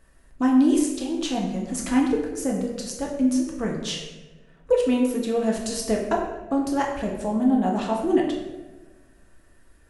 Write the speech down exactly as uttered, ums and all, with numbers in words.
My niece, Jane Champion, has kindly consented to step into the bridge, which means that you'll have to step up onto that platform in another half minute.